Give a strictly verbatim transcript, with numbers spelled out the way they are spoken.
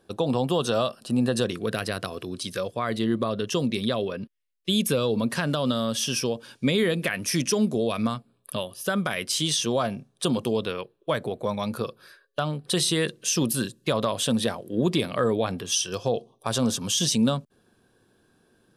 共同作者，今天在这里为大家导读几则《华尔街日报》的重点要闻。第一则我们看到呢是说，没人敢去中国玩吗？哦，三百七十万这么多的外国观光客，当这些数字掉到剩下 五点二万的时候，发生了什么事情呢？